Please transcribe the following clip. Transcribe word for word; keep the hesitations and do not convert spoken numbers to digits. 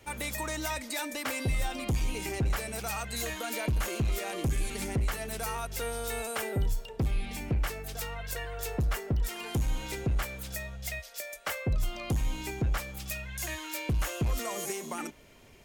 साडे कुड़े लग जांदे मेलिया नी फील है नी दिन रात उदां जट बेलिया नी फील है नी दिन रात ओ लौंदे बन